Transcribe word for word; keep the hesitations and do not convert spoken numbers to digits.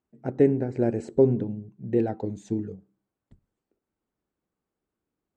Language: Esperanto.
Atendas la respondon de la konsulo.